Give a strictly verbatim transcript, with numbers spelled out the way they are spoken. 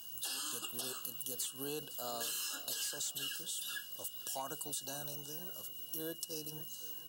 It, get rid, it gets rid of excess mucus, of particles down in there, of irritating